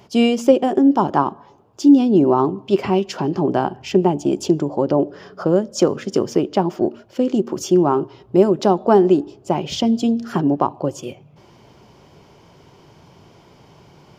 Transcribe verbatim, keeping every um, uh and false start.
据 C N N 报道，今年女王避开传统的圣诞节庆祝活动，和九十九岁丈夫菲利普亲王没有照惯例在山君汉姆堡过节。